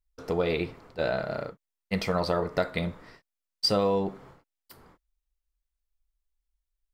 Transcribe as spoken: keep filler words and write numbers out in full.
the way the internals are with Duck Game. So